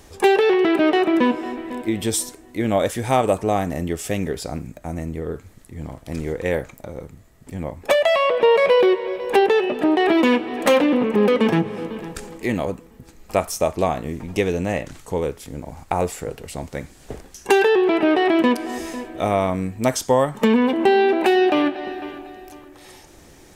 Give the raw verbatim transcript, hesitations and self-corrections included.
you just, you know, if you have that line in your fingers and, and in your, you know, in your ear, uh, you know, you know, that's that line. You, you give it a name, call it, you know, Alfred or something. Um, next bar.